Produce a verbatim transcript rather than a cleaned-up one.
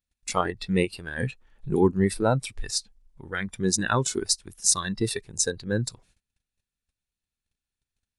tried to make him out an ordinary philanthropist, or ranked him as an altruist with the scientific and sentimental.